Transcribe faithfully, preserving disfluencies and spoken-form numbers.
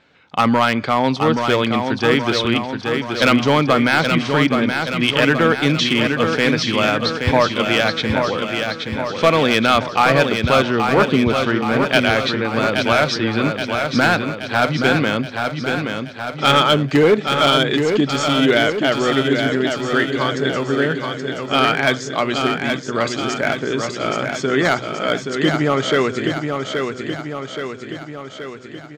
I'm Ryan Collinsworth, I'm filling Ryan in for Dave this week, for Dave this and I'm joined by Matthew Friedman, the editor-in-chief of Fantasy Labs, part of the Action Network. Funnily enough, I had the pleasure of working with Friedman at Action Labs last season. Matt, have you been, man? Have you been, man? Uh, I'm good. Uh, it's good to see you at, at RotoViz. You're doing some great content over there, uh, as obviously the, the rest of the staff is. Uh, so yeah, uh, it's good to be on the show with you. Good to be on the show with you. Good to be on the show with you.